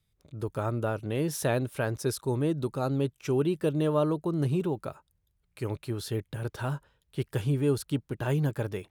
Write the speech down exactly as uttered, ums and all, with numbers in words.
दुकानदार ने San Francisco में दुकान में चोरी करने वालों को नहीं रोका क्योंकि उसे डर था कि कहीं वे उसकी पिटाई न कर दें।